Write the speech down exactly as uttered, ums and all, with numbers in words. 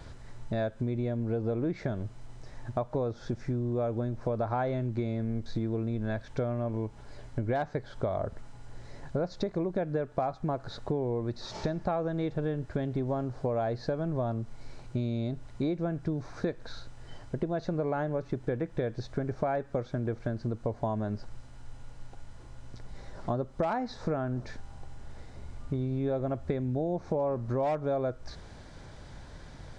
at medium resolution. Of course, if you are going for the high-end games, you will need an external graphics card. Let's take a look at their passmark score, which is ten thousand eight hundred twenty-one for i seven one and eight one two six. Pretty much on the line what we predicted. Is twenty-five percent difference in the performance. On the price front, you are gonna pay more for Broadwell at